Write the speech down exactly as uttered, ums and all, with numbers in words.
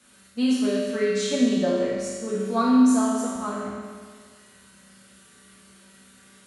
These were the three chimney builders who had flung themselves upon her.